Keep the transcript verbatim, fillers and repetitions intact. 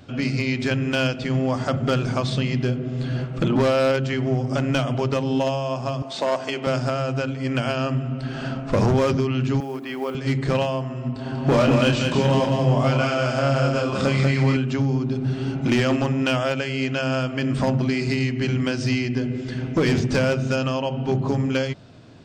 به جنات وحب الحصيد، فالواجب أن نعبد الله صاحب هذا الإنعام، فهو ذو الجود والإكرام، وأن نشكره على هذا الخير والجود ليمن علينا من فضله بالمزيد. وإذ تأذن ربكم لئن